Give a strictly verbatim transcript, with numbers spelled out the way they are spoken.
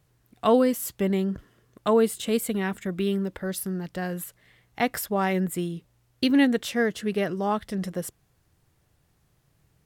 Always spinning, always chasing after being the person that does X, Y, and Z. Even in the church, we get locked into this